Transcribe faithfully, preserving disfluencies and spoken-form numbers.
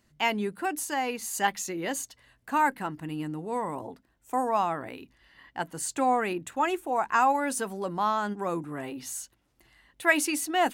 And you could say sexiest car company in the world, Ferrari, at the storied twenty-four Hours of Le Mans road race. Tracy Smith